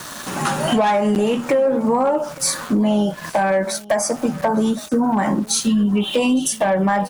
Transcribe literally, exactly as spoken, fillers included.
While later works make her specifically human, she retains her magic.